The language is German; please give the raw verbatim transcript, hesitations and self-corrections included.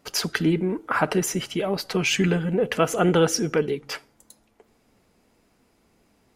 Aufzukleben, hatte sich die Austauschschülerin etwas anderes überlegt.